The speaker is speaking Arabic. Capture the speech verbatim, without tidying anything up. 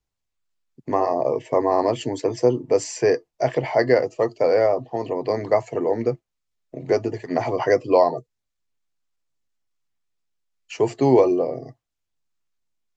ما فما عملش مسلسل. بس آخر حاجة اتفرجت عليها محمد رمضان جعفر العمدة، وبجد ده كان من أحلى الحاجات اللي هو عملها. شفته ولا؟